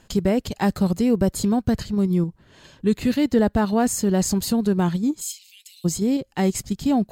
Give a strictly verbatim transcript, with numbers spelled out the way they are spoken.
Québec accordée aux bâtiments patrimoniaux. Le curé de la paroisse L'Assomption de Marie, Sylvain Desrosiers, a expliqué en